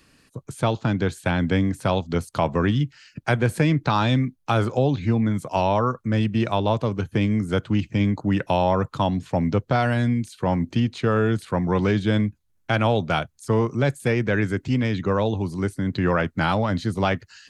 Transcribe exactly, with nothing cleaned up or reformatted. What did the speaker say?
self-understanding, self-discovery. At the same time, as all humans are, maybe a lot of the things that we think we are come from the parents, from teachers, from religion, and all that. So let's say there is a teenage girl who's listening to you right now, and she's like,